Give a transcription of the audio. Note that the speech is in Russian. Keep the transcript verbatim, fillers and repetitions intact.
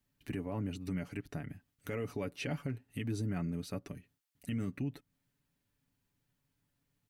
Перевал между двумя хребтами. Горой Хлад-Чахаль и Безымянной высотой. Именно тут